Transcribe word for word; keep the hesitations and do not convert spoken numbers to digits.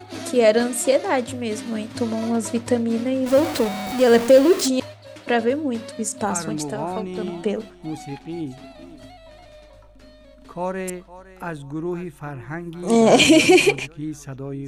que era ansiedade mesmo, hein? Tomou umas vitaminas e voltou. E ela é peludinha, pra ver muito o espaço onde tava faltando pelo. کار از گروه فرهنگی که صدای